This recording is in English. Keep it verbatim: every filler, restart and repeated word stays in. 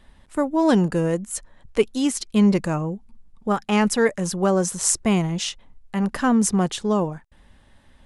For woolen goods, the East Indigo will answer as well as the Spanish and comes much lower.